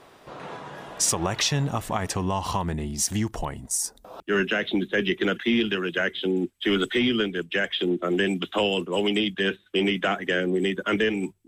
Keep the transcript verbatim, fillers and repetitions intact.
Selection of Ayatollah Khamenei's viewpoints. Your rejection, it said you can appeal the rejection. She was appealing the objection and then was told, oh, we need this, we need that again, we need, and then